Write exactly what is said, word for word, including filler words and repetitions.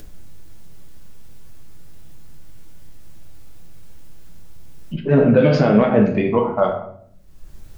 ده مثلا واحد بيروح